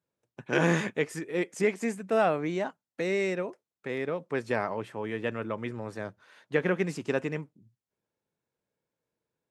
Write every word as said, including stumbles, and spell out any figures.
Exi eh, sí existe todavía, pero pero, pues, ya, uy, obvio, ya no es lo mismo, o sea, yo creo que ni siquiera tienen